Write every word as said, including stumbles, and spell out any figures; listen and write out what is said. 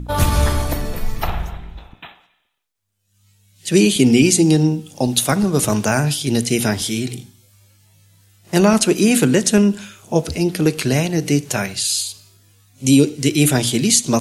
Twee genezingen ontvangen we vandaag in het evangelie. En laten we even letten op enkele kleine details die de evangelist